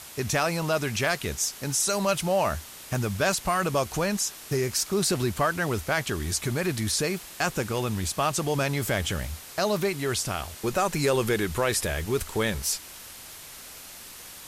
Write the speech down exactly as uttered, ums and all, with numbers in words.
Italian leather jackets, and so much more. And the best part about Quince, they exclusively partner with factories committed to safe, ethical, and responsible manufacturing. Elevate your style without the elevated price tag with Quince.